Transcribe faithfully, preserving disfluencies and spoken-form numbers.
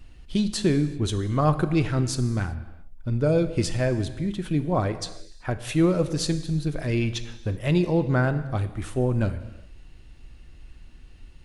He too was a remarkably handsome man, and though his hair was beautifully white, had fewer of the symptoms of age than any old man I had before known.